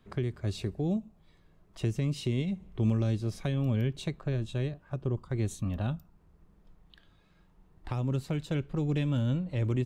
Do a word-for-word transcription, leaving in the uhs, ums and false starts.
클릭하시고 재생 시 노멀라이저 사용을 체크하지 하도록 하겠습니다. 다음으로 설치할 프로그램은 에브리